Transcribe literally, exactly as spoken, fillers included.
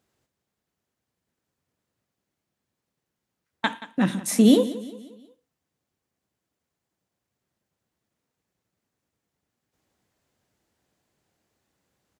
Ah, ajá, ¿sí?